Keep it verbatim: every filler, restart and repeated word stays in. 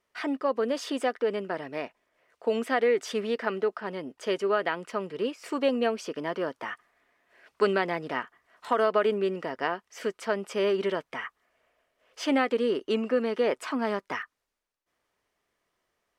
한꺼번에 시작되는 바람에 공사를 지휘 감독하는 제조와 낭청들이 수백 명씩이나 되었다. 뿐만 아니라 헐어버린 민가가 수천 채에 이르렀다. 신하들이 임금에게 청하였다.